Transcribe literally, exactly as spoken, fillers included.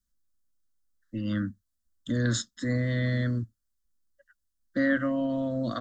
Sí, este, pero